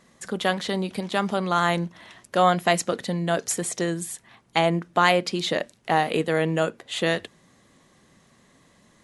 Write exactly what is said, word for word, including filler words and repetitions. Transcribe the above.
It's called Junction. You can jump online, go on Facebook to Nope Sisters and buy a T-shirt, uh, either a Nope shirt